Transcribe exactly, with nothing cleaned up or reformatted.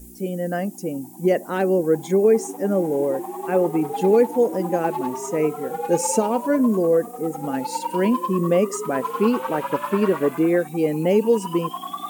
eighteen and nineteen. Yet I will rejoice in the Lord. I will be joyful in God my Savior. The sovereign Lord is my strength. He makes my feet like the feet of a deer. He enables me